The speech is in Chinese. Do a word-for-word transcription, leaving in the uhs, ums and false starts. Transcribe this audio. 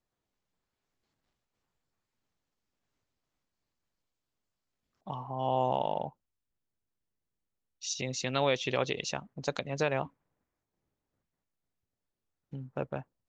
哦，行行，那我也去了解一下，那再改天再聊。嗯，拜拜。